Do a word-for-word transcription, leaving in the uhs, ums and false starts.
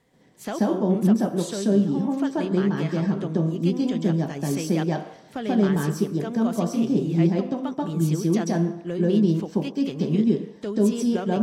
首部五十六歲疑兇弗里曼嘅行動已經進入第四日。弗里曼涉嫌今個星期二喺東北面小鎮裏面伏擊警員，導致兩